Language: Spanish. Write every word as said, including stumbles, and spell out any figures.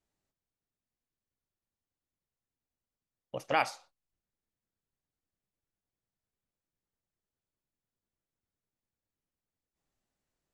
Ostras.